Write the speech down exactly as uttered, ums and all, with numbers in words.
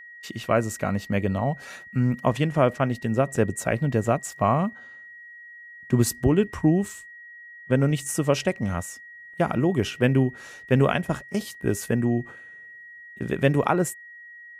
Ich, ich weiß es gar nicht mehr genau. Auf jeden Fall fand ich den Satz sehr bezeichnend. Der Satz war, du bist bulletproof, wenn du nichts zu verstecken hast. Ja, logisch. Wenn du, wenn du einfach echt bist, wenn du, wenn du alles